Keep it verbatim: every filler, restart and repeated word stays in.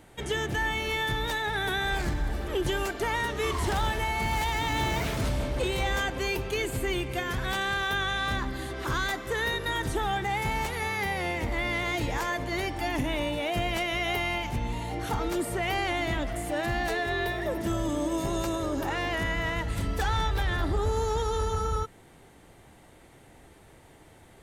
झूठे बिछोड़े याद किसी का हाथ न छोड़े, याद कहे ये हमसे अक्सर दूर है तो मैं हूँ।